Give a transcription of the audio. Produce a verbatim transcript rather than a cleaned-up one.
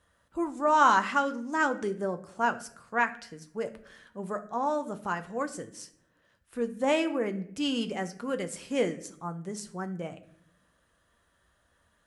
Hurrah! How loudly little Klaus cracked his whip over all the five horses, for they were indeed as good as his on this one day.